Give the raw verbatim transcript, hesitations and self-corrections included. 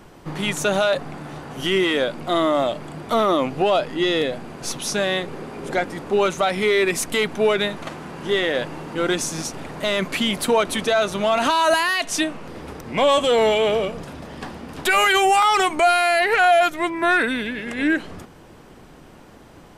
Pizza Hut, yeah, uh, uh, what, yeah, that's what I'm saying. We've got these boys right here, they skateboarding, yeah. Yo, this is M P Tour two thousand one, holla at you. Mother, do you wanna bang heads with me?